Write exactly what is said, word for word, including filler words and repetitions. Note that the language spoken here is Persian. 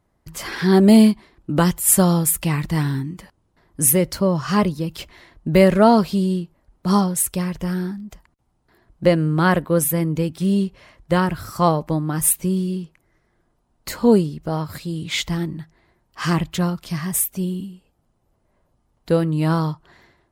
همه بدساز کردند، ز تو هر یک به راهی باز کردند. به مرگ و زندگی در خواب و مستی، تویی با خویشتن هر جا که هستی. دنیا